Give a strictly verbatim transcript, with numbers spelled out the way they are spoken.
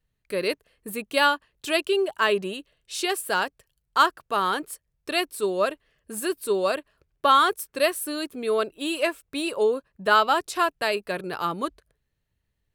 کٔرتھ زِ کیٛاہ ٹریکنگ آٮٔۍ ڈی شےٚ ستھ اکھ پانٛژھ ترٛےٚ ژور زٕ ژور پانٛژھ ترٛےٚ سۭتۍ میٚون ایی ایف پی او داواہ چھا طے کَرنہٕ آمُت؟